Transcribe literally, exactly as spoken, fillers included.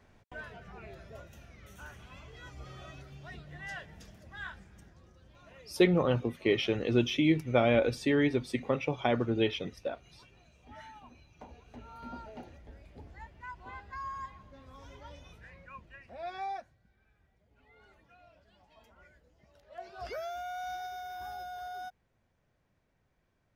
Signal amplification is achieved via a series of sequential hybridization steps.